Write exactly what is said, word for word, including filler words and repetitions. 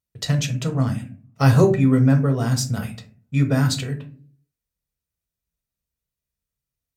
Attention to Ryan. I hope you remember last night, you bastard.